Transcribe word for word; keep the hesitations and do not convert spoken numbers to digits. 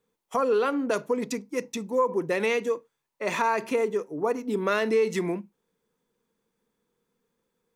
Hollanda politique ƴetti goobu daneejo e haakeejo waɗi ɗi maandeeji mum.